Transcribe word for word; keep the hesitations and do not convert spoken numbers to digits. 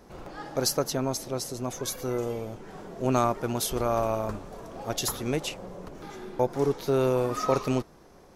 Prestația noastră astăzi n-a fost una pe măsura acestui meci. Au apărut foarte mult